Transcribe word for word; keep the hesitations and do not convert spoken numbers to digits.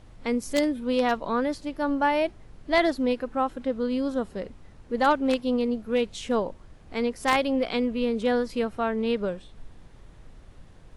And since we have honestly come by it, let us make a profitable use of it, without making any great show, and exciting the envy and jealousy of our neighbors.